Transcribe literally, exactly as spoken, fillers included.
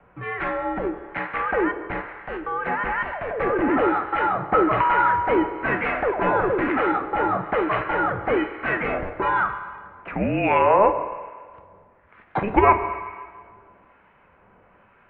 今日はここだ。